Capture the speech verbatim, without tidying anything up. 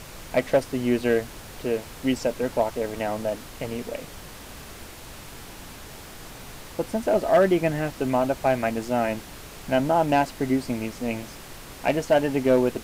I trust the user to reset their clock every now and then anyway. But since I was already going to have to modify my design, and I'm not mass producing these things, I decided to go with a